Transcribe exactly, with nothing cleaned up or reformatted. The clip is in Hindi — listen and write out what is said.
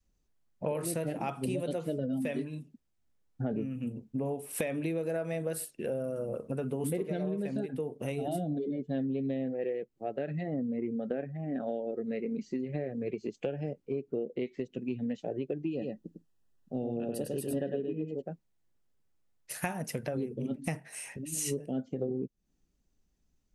और चलिए सर खैर, आपकी बहुत मतलब अच्छा लगा मुझे। फैमिली। हाँ जी। हम्म हम्म, वो फैमिली वगैरह में बस अ, मतलब दोस्तों मेरी के फैमिली अलावा में फैमिली सर, तो है ही हाँ, अच्छी। मेरी फैमिली में मेरे फादर हैं, मेरी मदर हैं, और मेरी मिसेज है, मेरी सिस्टर है। एक एक सिस्टर की हमने शादी कर दी है। और अच्छा अच्छा एक अच्छा। मेरा बेबी है छोटा। हाँ छोटा ये भी भी। पाँच, वो पाँच छह लोग।